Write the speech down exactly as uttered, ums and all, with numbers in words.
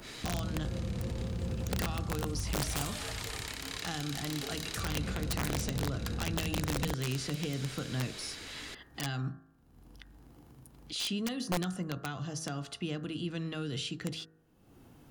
on Gargoyles himself, um, and like kind of quote him and say, look, I know you've been busy, so here are the footnotes. Um, she knows nothing about herself to be able to even know that she could